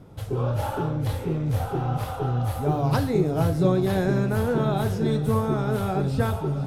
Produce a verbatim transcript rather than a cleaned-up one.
يا علي غزوينا أزلي تعشق